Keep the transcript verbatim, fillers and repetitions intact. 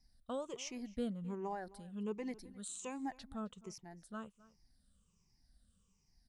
All that she had been in her loyalty, her nobility, was so much a part of this man's life.